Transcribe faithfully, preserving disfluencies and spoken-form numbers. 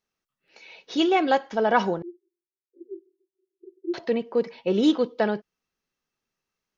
Hiljem Latvala rahunesid kohtunikud ei liigutanud